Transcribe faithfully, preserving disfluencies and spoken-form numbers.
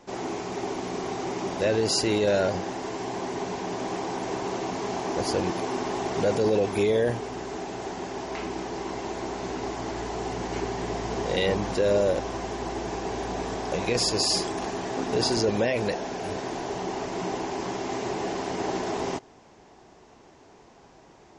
That is the, uh, that's a, another little gear. And, uh, I guess this, this is a magnet.